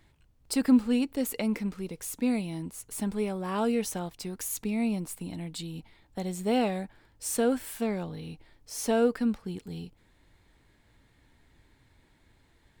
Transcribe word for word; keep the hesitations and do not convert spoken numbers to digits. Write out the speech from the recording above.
To complete this incomplete experience, simply allow yourself to experience the energy that is there so thoroughly, so completely.